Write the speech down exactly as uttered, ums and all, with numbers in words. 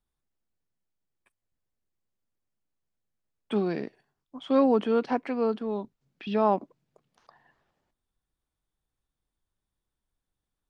对，所以我觉得他这个就比较